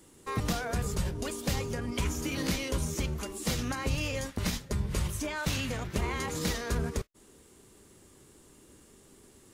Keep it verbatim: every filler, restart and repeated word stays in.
Whisper your nasty little secrets in my ear. Tell me your passion.